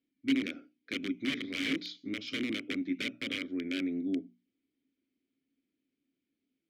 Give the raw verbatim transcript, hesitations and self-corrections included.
Vinga, que vuit mil ramets no són una quantitat per a arruïnar ningú.